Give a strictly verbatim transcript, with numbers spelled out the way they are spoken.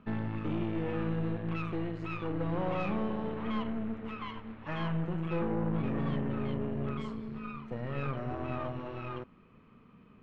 The earth is the Lord, and the fullness thereof.